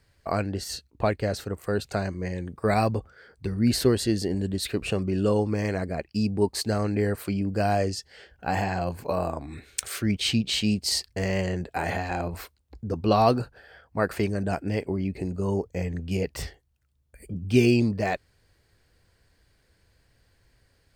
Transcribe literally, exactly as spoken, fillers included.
on this podcast for the first time, man, grab the resources in the description below, man. I got ebooks down there for you guys. I have um free cheat sheets, and I have the blog mark fagan dot net, where you can go and get game that